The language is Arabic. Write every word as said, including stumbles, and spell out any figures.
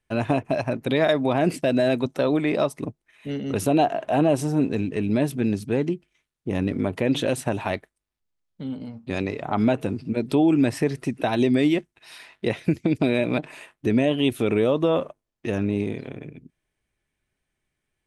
انا هترعب وهنسى انا أنا كنت اقول ايه اصلا. بس م- انا انا اساسا ال- الماس بالنسبه لي يعني ما كانش اسهل حاجه. م- م- يعني عامه طول مسيرتي التعليميه يعني ما- ما- دماغي في الرياضه يعني